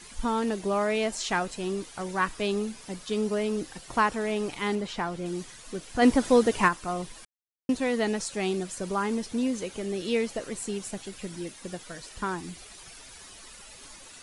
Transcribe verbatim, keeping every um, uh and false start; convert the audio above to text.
upon a glorious shouting, a rapping, a jingling, a clattering, and a shouting, with plentiful da capo, enter then a strain of sublimest music in the ears that receive such a tribute for the first time.